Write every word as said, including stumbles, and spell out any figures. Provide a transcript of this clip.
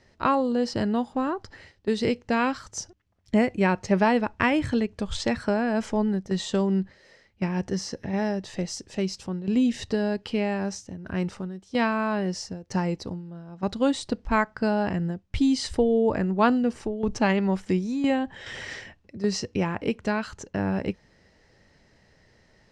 alles en nog wat. Dus ik dacht, hè, ja, terwijl we eigenlijk toch zeggen hè, van het is zo'n, ja, het is hè, het feest, feest van de liefde, kerst en eind van het jaar is uh, tijd om uh, wat rust te pakken en een peaceful and wonderful time of the year. Dus ja, ik dacht, uh, ik